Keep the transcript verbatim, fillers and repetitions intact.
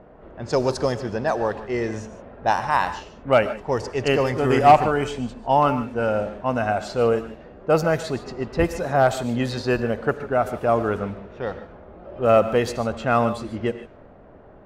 And so what's going through the network is that hash. Right. Of course, it's it, going through the operations on the on the hash. So it doesn't actually. T it takes the hash and uses it in a cryptographic algorithm. Sure. Uh, based on a challenge that you get